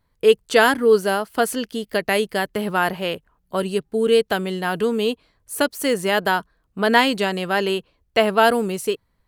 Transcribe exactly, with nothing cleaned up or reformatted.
ایک چار روزہ فصل کی کٹائی کا تہوار ہے اور یہ پورے تمل ناڈو میں سب سے زیادہ منائے جانے والے تہواروں میں سے